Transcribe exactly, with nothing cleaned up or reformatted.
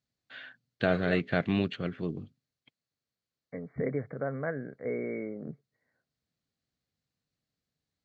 Te vas a Pero, dedicar mucho al fútbol. ¿en serio está tan mal? Eh,